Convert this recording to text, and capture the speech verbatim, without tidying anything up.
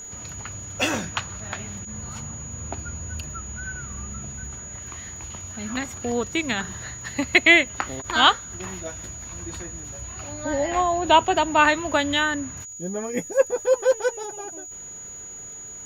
Ayun na, puting ah. Ha? Ganda. Ang design nila. Oo, dapat ang bahay mo ganyan. Yun naman isa.